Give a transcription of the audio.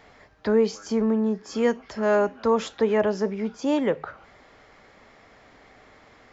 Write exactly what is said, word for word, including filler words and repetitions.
То есть иммунитет, э, то, что я разобью телек?